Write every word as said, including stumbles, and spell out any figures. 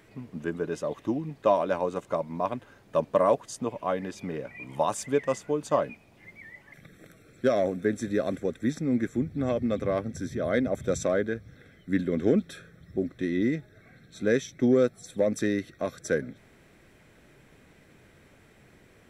Und wenn wir das auch tun, da alle Hausaufgaben machen, dann braucht es noch eines mehr. Was wird das wohl sein? Ja, und wenn Sie die Antwort wissen und gefunden haben, dann tragen Sie sie ein auf der Seite wildundhund punkt de slash Tour zwanzig achtzehn.